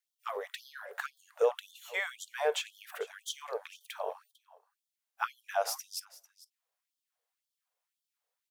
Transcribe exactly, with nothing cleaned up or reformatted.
Already a year ago, you built a huge mansion after their children left home. How nest is